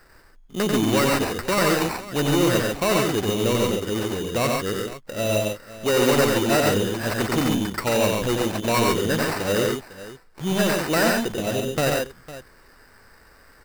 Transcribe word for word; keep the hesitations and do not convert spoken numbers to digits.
Maybe once or twice, when you have positively notified your doctor, uh, where one of the others has continued to call on patients longer than necessary, he has laughed about it, but